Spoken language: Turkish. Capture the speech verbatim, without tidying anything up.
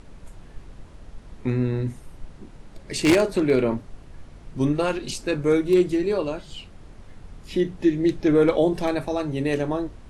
Hmm, şeyi hatırlıyorum. Bunlar işte bölgeye geliyorlar. Hittir mittir böyle on tane falan yeni eleman